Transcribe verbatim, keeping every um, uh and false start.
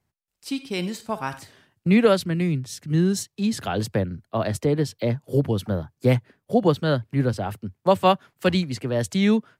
ti kendes for ret. Nytårsmenuen smides i skraldespanden og erstattes af rugbrødsmadder. Ja, rugbrødsmadder nytårsaften. Hvorfor? Fordi vi skal være stive,